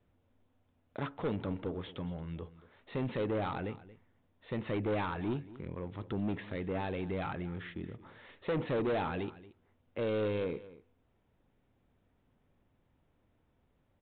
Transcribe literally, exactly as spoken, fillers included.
racconta un po' questo mondo, senza ideali, senza ideali, ho fatto un mix tra ideale e ideali, mi è uscito, senza ideali, e